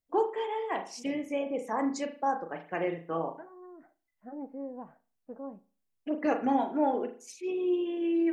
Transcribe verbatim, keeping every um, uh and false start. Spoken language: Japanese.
ここから修正で さんじゅっパーセント とか引かれると、ああ、さんじゅうはすごい。とかもう、もううち